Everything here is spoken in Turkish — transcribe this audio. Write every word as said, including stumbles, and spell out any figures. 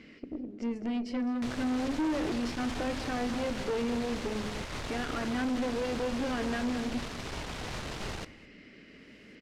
Disney Channel kanalında İyi Şanslar Charlie'ye bayılırdım. Yani annem bile böyle böyle annemle